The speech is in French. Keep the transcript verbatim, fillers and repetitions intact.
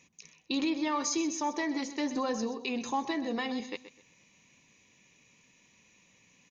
Il y vient aussi une centaine d'espèces d'oiseaux et une trentaine de mammifères.